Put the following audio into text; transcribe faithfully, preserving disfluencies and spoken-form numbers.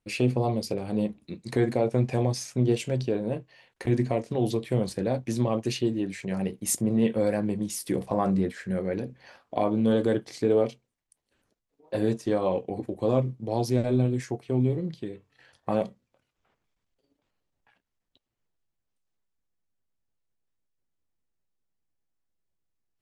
Şey falan mesela hani kredi kartının temasını geçmek yerine kredi kartını uzatıyor mesela. Bizim abi de şey diye düşünüyor hani ismini öğrenmemi istiyor falan diye düşünüyor böyle. Abinin öyle gariplikleri var. Evet ya o, o kadar bazı yerlerde şok oluyorum ki. Hani